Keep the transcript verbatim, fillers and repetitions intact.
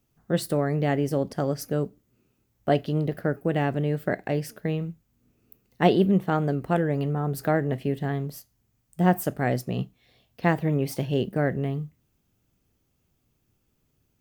restoring Daddy's old telescope, biking to Kirkwood Avenue for ice cream. I even found them puttering in Mom's garden a few times. That surprised me. Catherine used to hate gardening.